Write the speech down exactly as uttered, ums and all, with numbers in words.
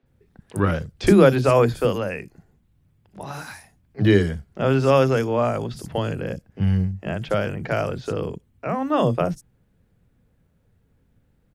Right. Two, I just always felt like, why? Yeah. I was just always like, why? What's the point of that? Mm-hmm. And I tried it in college, so I don't know if I